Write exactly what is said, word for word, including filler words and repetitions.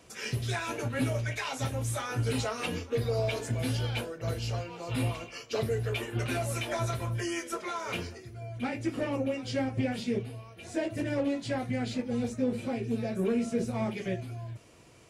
Can't do without the cause of no sand to chant. The Lord's my shepherd, I shall not want. Jamaica reap the blessing cause of a feed to plant. Mighty Crown win championship. Sentinel win championship and you still fight with that racist argument.